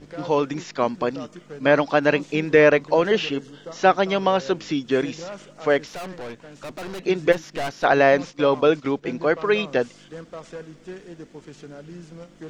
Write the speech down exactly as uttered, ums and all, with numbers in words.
holdings company. Meron ka na ring indirect ownership sa kanyang mga subsidiaries. For example, kapag nag-invest ka sa Alliance Global Group Incorporated,